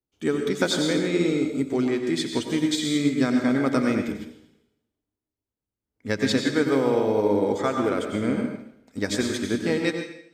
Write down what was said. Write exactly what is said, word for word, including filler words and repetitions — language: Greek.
για το τι θα σημαίνει η πολυετής υποστήριξη για μηχανήματα maintenance. Γιατί σε επίπεδο hardware, ας πούμε, για service και τέτοια είναι